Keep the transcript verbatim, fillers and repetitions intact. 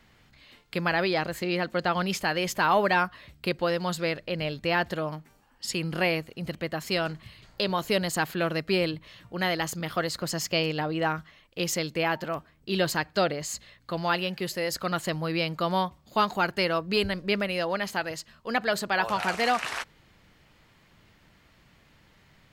Qué maravilla recibir al protagonista de esta obra que podemos ver en el teatro, sin red, interpretación, emociones a flor de piel. Una de las mejores cosas que hay en la vida es el teatro y los actores, como alguien que ustedes conocen muy bien, como Juanjo Artero. Bien, bienvenido, buenas tardes. Un aplauso para Hola. Juanjo Artero.